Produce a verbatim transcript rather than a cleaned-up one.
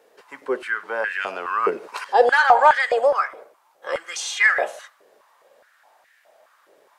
He put your badge on the run. I'm not a runt anymore. I'm the sheriff.